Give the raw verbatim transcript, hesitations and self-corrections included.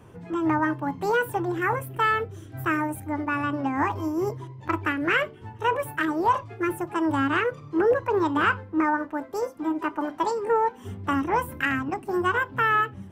dan bawang putih yang sudah dihaluskan. Sehalus gumpalan doi, pertama rebus air, masukkan garam, bumbu penyedap, bawang putih, dan tepung terigu. Terus aduk hingga rata.